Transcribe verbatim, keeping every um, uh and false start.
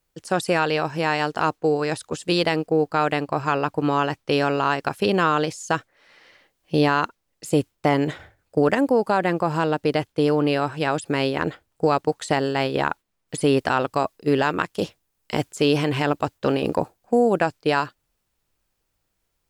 sosiaaliohjaajalta apua joskus viiden kuukauden kohdalla, kun me alettiin olla aika finaalissa. Ja sitten kuuden kuukauden kohdalla pidettiin uniohjaus meidän Kuopukselle ja siitä alkoi ylämäki. Et siihen helpottui niinku huudot ja